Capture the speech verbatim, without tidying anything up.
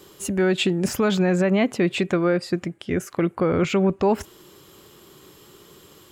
Тебе очень сложное занятие, учитывая все-таки, сколько животов.